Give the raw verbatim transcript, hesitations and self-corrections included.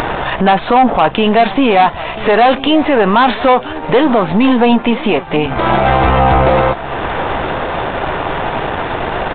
Nazón Joaquín García será el quince de marzo del dos mil veintisiete.